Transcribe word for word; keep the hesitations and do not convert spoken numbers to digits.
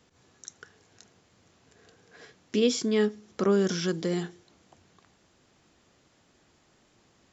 песня про ржд